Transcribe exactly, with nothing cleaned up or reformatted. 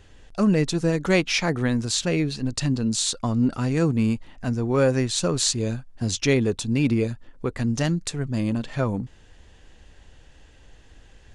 Only to their great chagrin the slaves in attendance on Ione and the worthy Sosia, as jailer to Nydia, were condemned to remain at home.